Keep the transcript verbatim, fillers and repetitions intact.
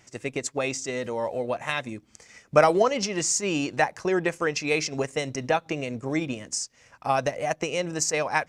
if it gets wasted or, or what have you. But I wanted you to see that clear differentiation within deducting ingredients uh, that at the end of the sale, at